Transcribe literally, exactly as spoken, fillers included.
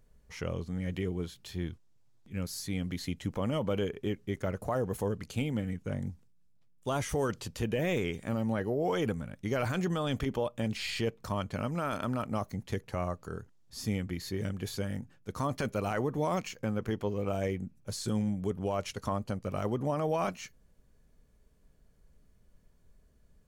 shows, and the idea was to, you know, C N B C two point oh, but it, it, it got acquired before it became anything. Flash forward to today, and I'm like, wait a minute. You got one hundred million people and shit content. I'm not I'm not knocking TikTok or C N B C. I'm just saying the content that I would watch and the people that I assume would watch the content that I would want to watch